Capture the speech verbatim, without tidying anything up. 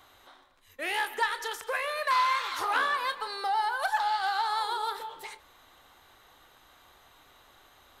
It's got you screaming, crying for more.